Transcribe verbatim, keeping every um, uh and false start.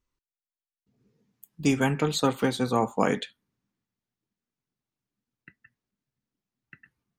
The ventral surface is off-white.